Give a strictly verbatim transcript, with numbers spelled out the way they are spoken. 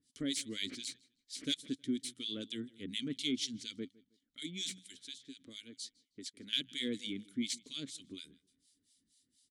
price rises, substitutes for leather and imitations of it are used for such of the products as cannot bear the increased cost of leather.